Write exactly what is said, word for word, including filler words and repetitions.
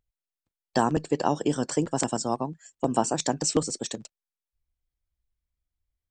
Damit wird auch ihre Trinkwasserversorgung vom Wasserstand des Flusses bestimmt.